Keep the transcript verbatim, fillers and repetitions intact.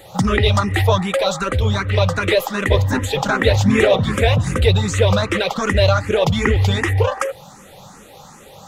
No nie mam trwogi, każda tu jak Magda Gessler, bo chce przyprawiać mi rogi, he? Kiedyś ziomek na kornerach robi ruchy.